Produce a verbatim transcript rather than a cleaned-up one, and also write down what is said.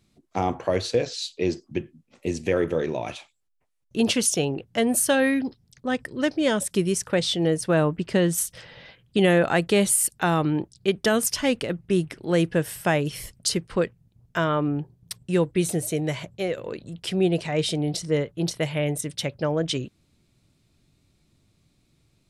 um, process is is very, very light. Interesting. And so, like, let me ask you this question as well, because, you know, I guess um, it does take a big leap of faith to put um, your business in the uh, communication into the into the hands of technology.